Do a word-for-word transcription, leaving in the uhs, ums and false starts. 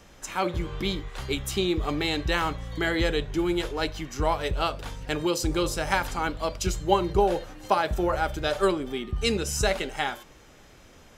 It's how you beat a team a man down. Marietta doing it like you draw it up. And Wilson goes to halftime up just one goal, five four after that early lead. In the second half,